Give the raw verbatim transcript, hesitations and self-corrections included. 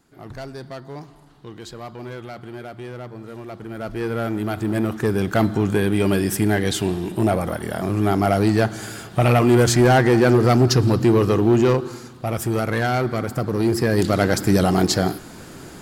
Alcalde Paco, porque se va a poner la primera piedra, pondremos la primera piedra ni más ni menos que del campus de biomedicina, que es un, una barbaridad, es una maravilla para la universidad, que ya nos da muchos motivos de orgullo para Ciudad Real, para esta provincia y para Castilla-La Mancha.